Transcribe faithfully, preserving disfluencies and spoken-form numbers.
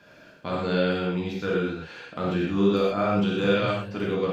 pan minister Andrzej Duda, Andrzej Dera, którego